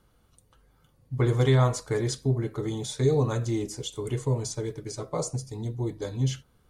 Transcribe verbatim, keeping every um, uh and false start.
Боливарианская Республика Венесуэла надеется, что в реформе Совета Безопасности не будет дальнейших изменений.